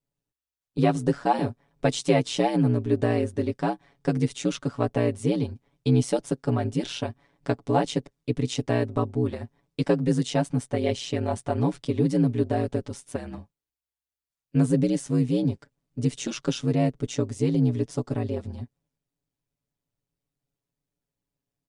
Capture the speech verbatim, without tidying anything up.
Я вздыхаю, почти отчаянно наблюдая издалека, как девчушка хватает зелень и несется к командирше, как плачет и причитает бабуля, и как безучастно стоящие на остановке люди наблюдают эту сцену. На «забери свой веник» девчушка швыряет пучок зелени в лицо королевне.